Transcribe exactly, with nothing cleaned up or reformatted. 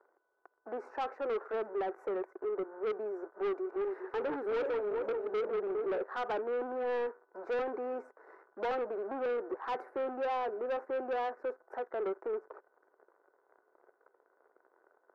destruction of red blood cells in the baby's body. And this is what the baby will like have anemia, jaundice, bone, liver, heart failure, liver failure, so such kind of things.